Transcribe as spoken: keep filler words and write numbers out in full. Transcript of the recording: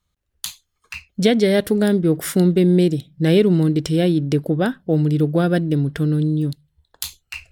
Jjajja yatugambye okufumba emmere naye lumonde teyayidde kuba omuliro gwabadde mutono nnyo.